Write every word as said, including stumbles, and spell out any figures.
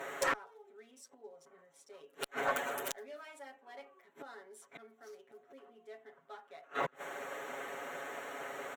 top three schools in the state. I realize athletic funds come from a completely different bucket.